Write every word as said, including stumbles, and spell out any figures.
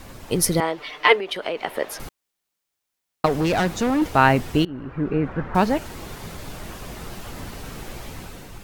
in Sudan and mutual aid efforts. We are joined by B, who is the project